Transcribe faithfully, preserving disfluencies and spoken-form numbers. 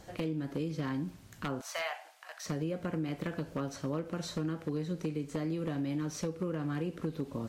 Aquell mateix any, el CERN accedia a permetre que qualsevol persona pogués utilitzar lliurement el seu programari i protocol.